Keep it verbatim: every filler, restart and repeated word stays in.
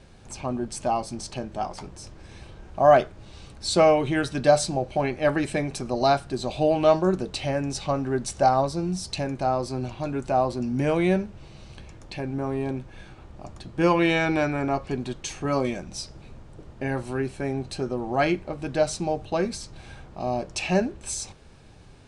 It's hundreds, thousands, ten thousands. All right, so here's the decimal point. Everything to the left is a whole number, the tens, hundreds, thousands, ten thousand, one hundred thousand, million, ten million, up to billion, and then up into trillions. Everything to the right of the decimal place, uh, tenths.